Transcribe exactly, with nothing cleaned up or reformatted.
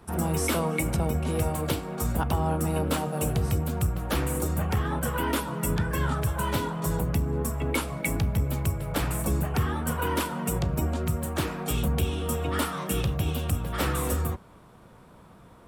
My soul in Tokyo, my army of lovers. Around the world, around the world. Around the world. D E I D E I